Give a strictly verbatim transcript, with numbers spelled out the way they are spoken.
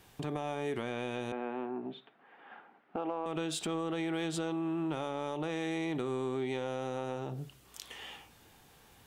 to my rest. The Lord is truly risen. Hallelujah.